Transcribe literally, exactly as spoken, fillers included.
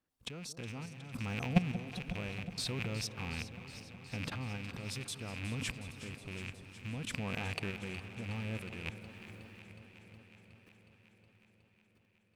Just as I have my own role to play, so does time. And time does its job much more faithfully, much more accurately than I ever do.